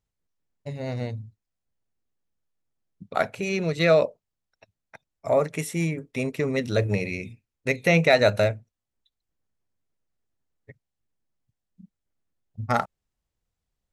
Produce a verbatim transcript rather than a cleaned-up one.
हम्म हम्म। बाकी मुझे औ- और किसी टीम की उम्मीद लग नहीं रही। देखते हैं क्या जाता है। हाँ